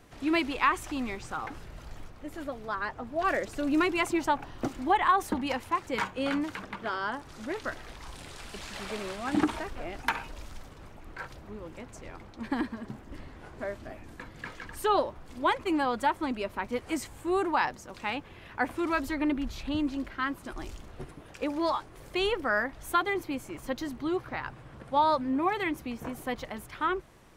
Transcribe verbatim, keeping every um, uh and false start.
You might be asking yourself, this is a lot of water. So you might be asking yourself, what else will be affected in the river? If you give me one second, we will get to. Perfect. So one thing that will definitely be affected is food webs, okay? Our food webs are gonna be changing constantly. It will favor southern species such as blue crab, while northern species such as tom